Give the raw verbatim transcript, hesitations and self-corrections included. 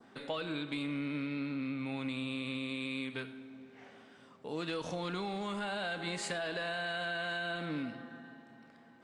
قلب منيب ادخلوها بسلام